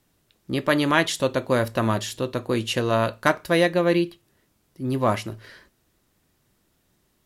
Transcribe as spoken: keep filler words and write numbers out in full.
Не понимать, что такое автомат, что такое чело... Как твоя говорить? Неважно.